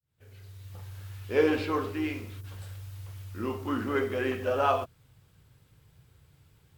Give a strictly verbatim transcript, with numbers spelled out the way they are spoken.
Era sortint, lo pujo en carita l'altre.